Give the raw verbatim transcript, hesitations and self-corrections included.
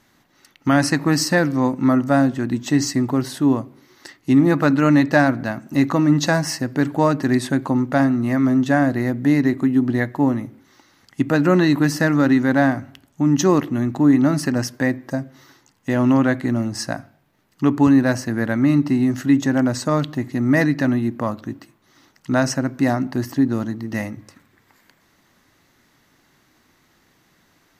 Ma se quel servo malvagio dicesse in cuor suo: il mio padrone tarda, e cominciasse a percuotere i suoi compagni, a mangiare e a bere con gli ubriaconi, il padrone di quel servo arriverà un giorno in cui non se l'aspetta e a un'ora che non sa. Lo punirà severamente e gli infliggerà la sorte che meritano gli ipocriti. Là sarà pianto e stridore di denti.